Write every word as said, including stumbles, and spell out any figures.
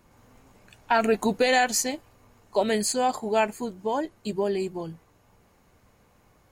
Al recuperarse, comenzó a jugar fútbol y voleibol.